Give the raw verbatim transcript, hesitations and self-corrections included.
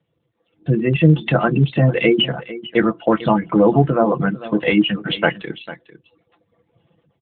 Positioned to understand Asia, it reports on global developments with Asian perspectives.